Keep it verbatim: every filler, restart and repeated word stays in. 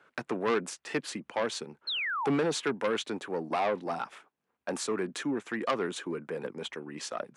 At the words tipsy parson, the minister burst into a loud laugh, and so did two or three others who had been at Mister Reeside's.